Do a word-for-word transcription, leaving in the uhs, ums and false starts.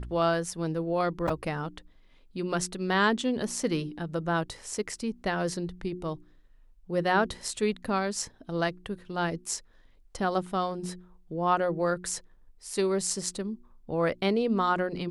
was when the war broke out, you must imagine a city of about sixty thousand people, without streetcars, electric lights, telephones, waterworks, sewer system, or any modern